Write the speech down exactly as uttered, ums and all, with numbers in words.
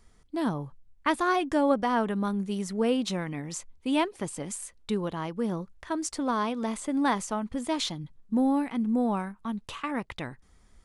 No. As I go about among these wage earners, the emphasis, do what I will, comes to lie less and less on possession, more and more on character.